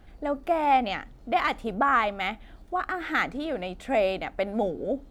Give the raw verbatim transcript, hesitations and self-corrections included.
แล้วแกเนี่ยได้อธิบายไหมว่าอาหารที่อยู่ในเทรย์เนี่ยเป็นหมู